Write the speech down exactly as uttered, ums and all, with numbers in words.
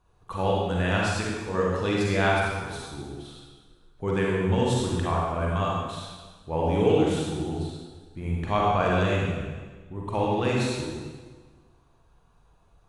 called monastic or ecclesiastical schools, for they were mostly taught by monks, while the older schools, being taught by laymen, were called lay schools.